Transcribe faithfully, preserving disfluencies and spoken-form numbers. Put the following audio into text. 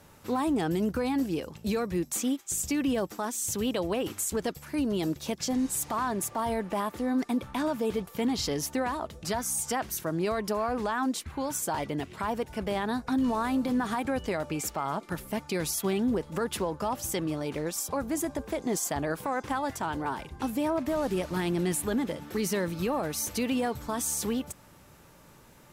Langham in Grandview. Your boutique Studio Plus suite awaits with a premium kitchen, spa-inspired bathroom, and elevated finishes throughout. Just steps from your door, lounge poolside in a private cabana, unwind in the hydrotherapy spa, perfect your swing with virtual golf simulators, or visit the fitness center for a Peloton ride. Availability at Langham is limited. Reserve your Studio Plus suite